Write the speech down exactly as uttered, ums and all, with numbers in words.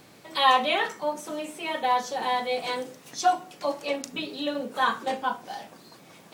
Är det, och som ni ser där så är det en tjock och en lunta med papper.